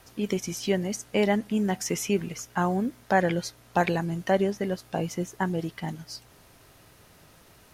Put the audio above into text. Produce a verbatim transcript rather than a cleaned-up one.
y decisiones eran inaccesibles aún para los parlamentarios de los países americanos.